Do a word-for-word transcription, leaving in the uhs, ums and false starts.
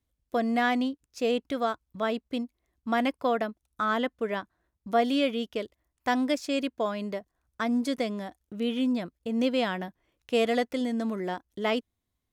Ponnani, Chettuva, Vypin, Manakkodam, Alappuzha, Valiyazheekal, Thangassery point, Anchuthengu, വിഴിഞ്ഞം എന്നിവയാണ് കേരളത്തിൽ നിന്നുമുള്ള ലൈറ്റ്